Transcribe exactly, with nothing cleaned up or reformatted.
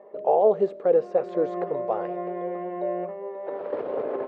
all his predecessors combined.